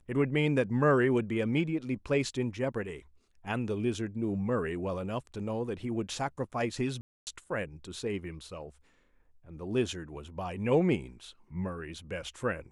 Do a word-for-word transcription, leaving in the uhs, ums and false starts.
It would mean that Murray would be immediately placed in jeopardy, and the lizard knew Murray well enough to know that he would sacrifice his best friend to save himself, and the lizard was by no means Murray's best friend.